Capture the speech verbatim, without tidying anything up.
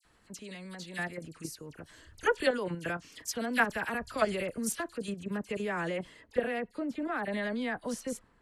immaginaria di qui sopra. Proprio a Londra sono andata a raccogliere un sacco di, di materiale per continuare nella mia ossessione